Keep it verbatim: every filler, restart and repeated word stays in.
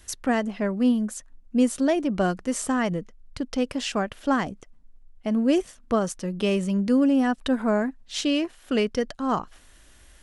spread her wings, Miss Ladybug decided to take a short flight, and with Buster gazing dully after her, she flitted off.